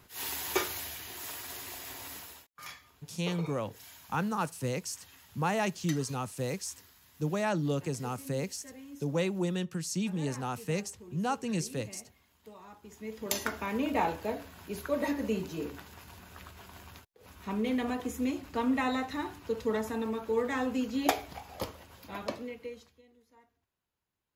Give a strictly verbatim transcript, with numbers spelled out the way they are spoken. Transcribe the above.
Can grow. I'm not fixed. My I Q is not fixed. The way I look is not fixed. The way women perceive me is not fixed. Nothing is fixed. तो आप इसमें थोड़ा सा पानी डालकर इसको ढक दीजिए। हमने नमक इसमें कम डाला था तो थोड़ा सा नमक और डाल दीजिए। आप अपने टेस्ट के